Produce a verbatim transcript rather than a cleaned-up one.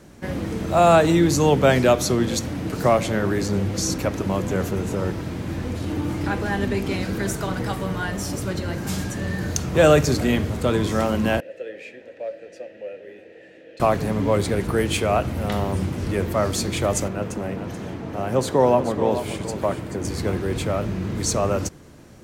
Uh, he was a little banged up, so we just, precautionary reasons, kept him out there for the third. Kaplan had a big game, first goal in a couple of months. Just what did you like from him today? Yeah, I liked his game. I thought he was around the net. I thought he was shooting the puck. That's something that we talked to him about. He's got a great shot. Um, he had five or six shots on net tonight. Uh, he'll score a lot more goals if he shoots the puck because he's got a great shot, and we saw that.